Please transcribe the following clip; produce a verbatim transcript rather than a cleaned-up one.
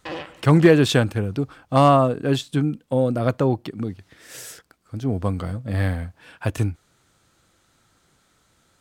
경비 아저씨한테라도 아 아저씨 좀 어, 나갔다 올게 뭐 그건 좀 오반가요? 예, 하여튼